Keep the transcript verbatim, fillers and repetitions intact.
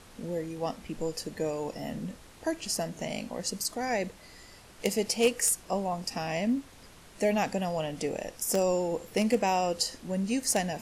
where you want people to go and purchase something or subscribe, if it takes a long time, they're not going to want to do it. So think about when you've signed up